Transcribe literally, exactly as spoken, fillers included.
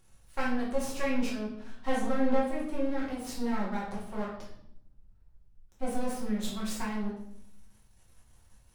Find that this stranger has learned everything there is to know about the fort. His listeners were silent.